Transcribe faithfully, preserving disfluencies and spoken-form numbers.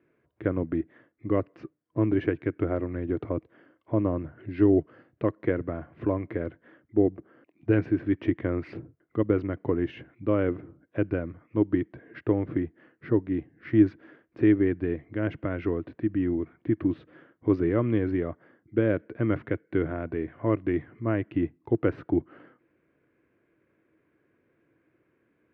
Kenobi, Gat, Andris egy kettő három négy öt hat, Hanan, Zsó, Takkerbá, Flanker, Bob, Dancy Sweet Chickens, Gabez Mekkolis, Daev, Edem, Nobit, Stonfi, Sogi, Siz, cé vé dé, Gáspár Zsolt, Tibiur, Titus, Hozé Amnézia, Bert, em ef kettő há dé, Hardy, Mikey, Kopescu,